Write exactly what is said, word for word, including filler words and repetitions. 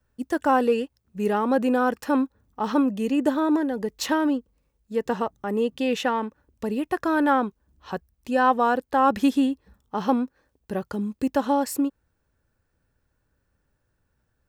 अतीतकाले विरामदिनार्थम् अहं गिरिधाम न गच्छामि, यतः अनेकेषां पर्यटकानां हत्यावार्ताभिः अहं प्रकम्पितः अस्मि।